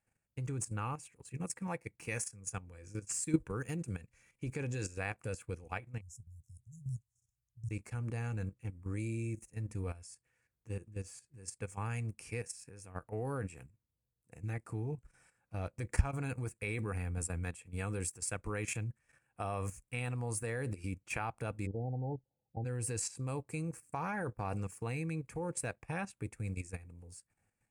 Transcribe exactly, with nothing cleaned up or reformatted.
into its nostrils. You know, it's kind of like a kiss in some ways. It's super intimate. He could have just zapped us with lightning. He come down and, and breathed into us. The, this this divine kiss is our origin. Isn't that cool? Uh, the covenant with Abraham, as I mentioned, you know, there's the separation of animals there. He chopped up these animals, and there was this smoking fire pot and the flaming torch that passed between these animals.